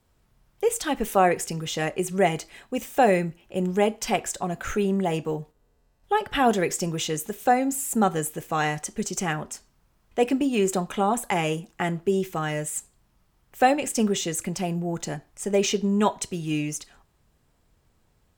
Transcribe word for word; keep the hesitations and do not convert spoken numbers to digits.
This type of fire extinguisher is red with foam in red text on a cream label. Like powder extinguishers, the foam smothers the fire to put it out. They can be used on Class A and B fires. Foam extinguishers contain water, so they should not be used